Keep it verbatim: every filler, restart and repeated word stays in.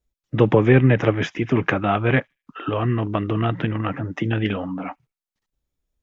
Dopo averne travestito il cadavere, lo hanno abbandonato in una cantina di Londra.